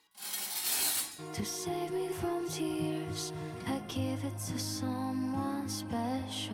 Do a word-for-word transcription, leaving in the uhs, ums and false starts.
To save me from tears, I give it to someone special.